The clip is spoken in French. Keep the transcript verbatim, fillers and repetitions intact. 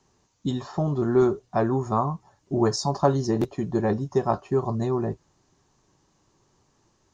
Il fonde le à Louvain où est centralisée l'étude de la littérature néolatine.